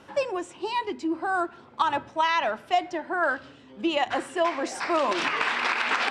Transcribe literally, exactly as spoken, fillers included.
Nothing was handed to her on a platter, fed to her via a silver spoon.